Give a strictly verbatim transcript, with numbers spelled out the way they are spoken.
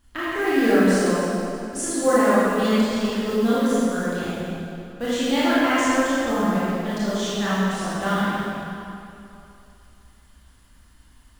After a year or so, Missus Wardour began to take little notice of her again, but she never asked her to Thornwick until she found her son dying.